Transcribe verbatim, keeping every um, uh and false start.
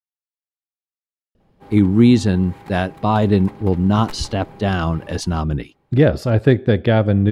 a reason that Biden will not step down as nominee? Yes, I think that Gavin